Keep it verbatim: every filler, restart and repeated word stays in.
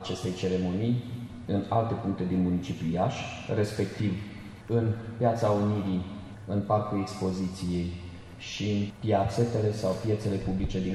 acestei ceremonii în alte puncte din municipiul Iași, respectiv în Piața Unirii, în Parcul Expoziției și în piațetele sau piețele publice din